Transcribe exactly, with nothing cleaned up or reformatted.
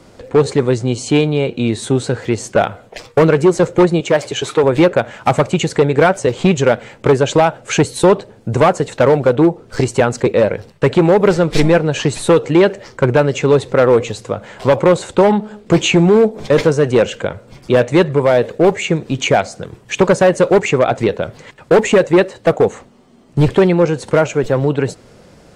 после вознесения Иисуса Христа. Он родился в поздней части шестого века, а фактическая миграция, хиджра, произошла в шестьсот двадцать втором году христианской эры. Таким образом, примерно шестьсот лет, когда началось пророчество. Вопрос в том, почему эта задержка? И ответ бывает общим и частным. Что касается общего ответа. Общий ответ таков. Никто не может спрашивать о мудрости